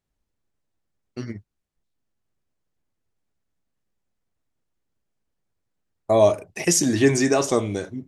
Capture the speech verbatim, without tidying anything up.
مم. اه، تحس ان الجين زي ده اصلا